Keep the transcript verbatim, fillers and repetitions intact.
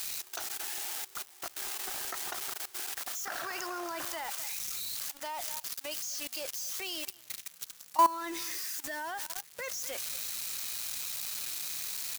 Stop wiggling like that. That makes you get speed on the ripstick.